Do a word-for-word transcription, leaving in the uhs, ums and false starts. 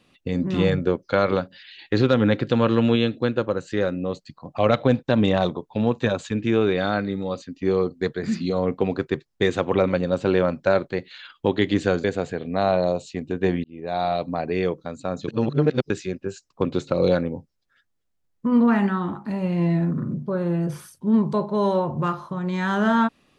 No. Entiendo, Carla. Eso también hay que tomarlo muy en cuenta para ese diagnóstico. Ahora cuéntame algo, ¿cómo te has sentido de ánimo? ¿Has sentido depresión? ¿Cómo que te pesa por las mañanas al levantarte? ¿O que quizás deshacer nada? ¿Sientes debilidad, mareo, cansancio? ¿Cómo que te sientes con tu estado de ánimo? Bueno, eh, pues un poco bajoneada